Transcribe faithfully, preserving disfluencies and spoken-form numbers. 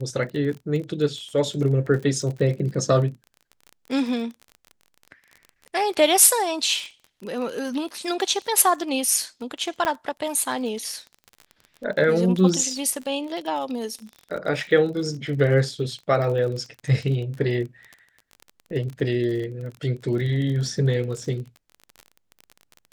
Mostrar que nem tudo é só sobre uma perfeição técnica, sabe? Uhum. É interessante. Eu, eu nunca, nunca tinha pensado nisso. Nunca tinha parado pra pensar nisso. É Mas é um um ponto de dos. vista bem legal mesmo. Acho que é um dos diversos paralelos que tem entre, entre a pintura e o cinema, assim.